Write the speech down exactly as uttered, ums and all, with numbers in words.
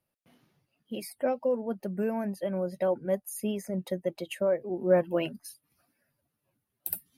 He struggled with the Bruins and was dealt mid-season to the Detroit Red Wings.